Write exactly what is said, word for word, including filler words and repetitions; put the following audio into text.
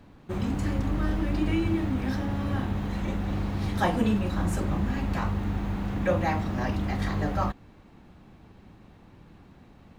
ดีใจมากๆเลยที่ได้ยินอย่างนี้ค่ะขอให้คุณดีมีความสุขมากๆกับโรงแรมของเราอีกนะคะแล้วก็